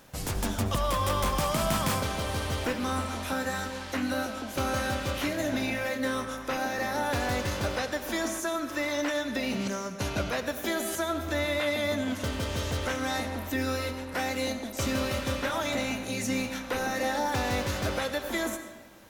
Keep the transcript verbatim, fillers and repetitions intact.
Through it, right into it. No, it ain't easy, but I, I'd rather feel